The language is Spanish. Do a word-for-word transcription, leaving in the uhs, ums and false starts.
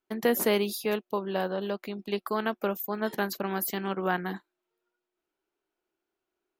Posteriormente se erigió el poblado, lo que implicó una profunda transformación urbana.